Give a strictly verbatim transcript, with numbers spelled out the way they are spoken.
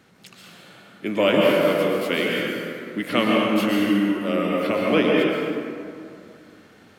In life of faith, we come to uh, come late.